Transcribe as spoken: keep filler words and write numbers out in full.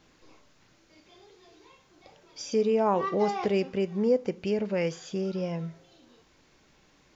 сериал острые предметы первая серия